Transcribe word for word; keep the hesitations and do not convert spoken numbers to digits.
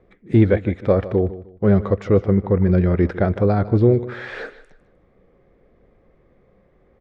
évekig tartó olyan kapcsolat, amikor mi nagyon ritkán találkozunk.